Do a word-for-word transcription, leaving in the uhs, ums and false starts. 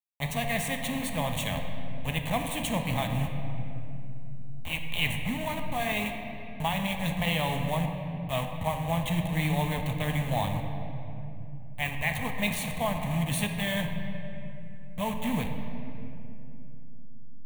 It's like I said Tuesday on the show. When it comes to trophy hunting, if, if you want to play My Name is Mayo one, uh, part one, two, three, all the way up to thirty-one, and that's what makes it fun for you to sit there, go do it.